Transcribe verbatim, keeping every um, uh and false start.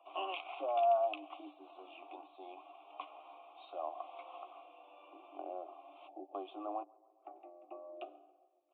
uh, in pieces, as you can see. So, uh, replacing the one.